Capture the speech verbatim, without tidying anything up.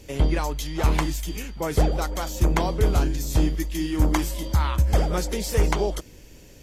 Em grau de arrisque, boyzinho da classe nobre lá de Civic e whisky. Ah, nós tem seis bocas.